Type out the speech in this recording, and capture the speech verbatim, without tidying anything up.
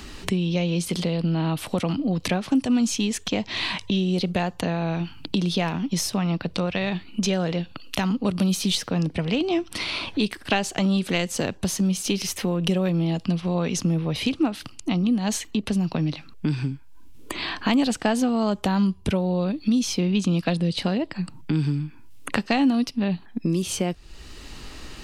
Ты и я ездили на форум «Утро» в Ханты-Мансийске, и ребята Илья и Соня, которые делали там урбанистическое направление, и как раз они являются по совместительству героями одного из моих фильмов, они нас и познакомили. Угу. Аня рассказывала там про миссию видения каждого человека. Угу. Какая она у тебя? Миссия